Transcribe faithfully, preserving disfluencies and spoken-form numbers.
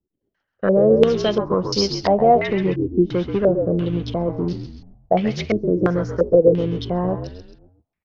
و من زل زد و پرسید: اگر تو یک ویژگی را زنده می‌کردی و هیچ کس از آن استفاده نمی‌کرد؟